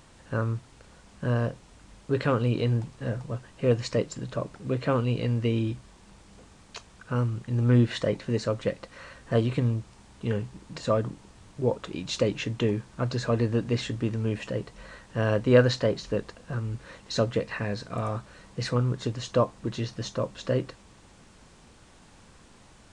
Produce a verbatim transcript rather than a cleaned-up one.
Um, uh, we're currently in uh, well, here are the states at the top. We're currently in the um, in the move state for this object. Uh, you can you know decide what each state should do. I've decided that this should be the move state. Uh, the other states that um, this object has are this one, which is the stop, which is the stop state.